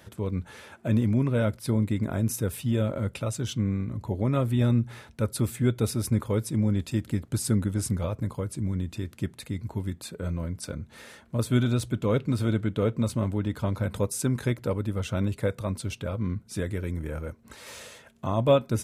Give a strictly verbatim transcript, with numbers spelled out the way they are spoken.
wurden. Eine Immunreaktion gegen eins der vier äh, klassischen Coronaviren dazu führt, dass es eine Kreuzimmunität gibt, bis zu einem gewissen Grad eine Kreuzimmunität gibt gegen Covid neunzehn. Was würde das bedeuten? Das würde bedeuten, dass man wohl die Krankheit trotzdem kriegt, aber die Wahrscheinlichkeit, dran zu sterben, sehr gering wäre. Aber das